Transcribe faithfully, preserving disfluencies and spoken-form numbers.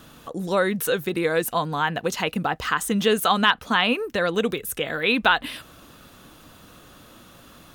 loads of videos online that were taken by passengers on that plane. They're a little bit scary, but